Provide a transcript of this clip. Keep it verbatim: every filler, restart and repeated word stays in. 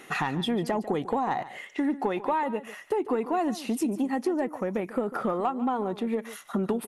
韩剧叫《鬼怪》，就是鬼怪的，对鬼怪的取景地，它就在魁北克，可浪漫了，就是很多